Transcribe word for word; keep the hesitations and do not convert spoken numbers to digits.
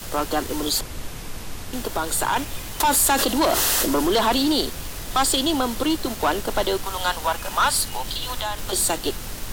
program imunisasi kebangsaan fasa kedua yang bermula hari ini. Fasa ini memberi tumpuan kepada golongan warga emas, O K U dan pesakit.